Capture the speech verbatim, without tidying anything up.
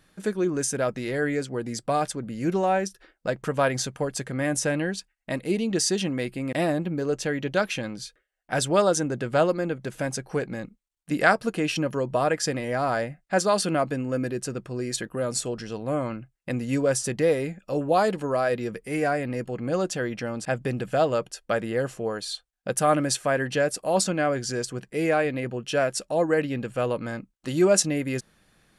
specifically listed out the areas where these bots would be utilized, like providing support to command centers and aiding decision-making and military deductions, as well as in the development of defense equipment. The application of robotics and A I has also not been limited to the police or ground soldiers alone. In the U S today, a wide variety of A I-enabled military drones have been developed by the Air Force. Autonomous fighter jets also now exist with A I-enabled jets already in development. The U S Navy is